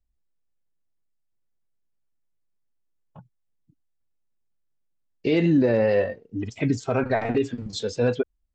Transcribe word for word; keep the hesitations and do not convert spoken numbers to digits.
ايه ال- اللي بتحب تتفرج عليه في المسلسلات